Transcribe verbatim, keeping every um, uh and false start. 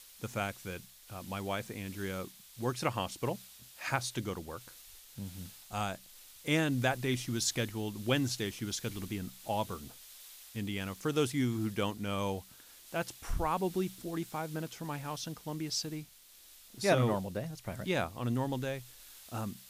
the fact that uh, my wife, Andrea, works at a hospital, has to go to work. Mm-hmm. Uh, and that day she was scheduled, Wednesday, she was scheduled to be in Auburn, Indiana. For those of you who don't know, that's probably forty-five minutes from my house in Columbia City. Yeah, so, on a normal day. That's probably right. Yeah, on a normal day. Um,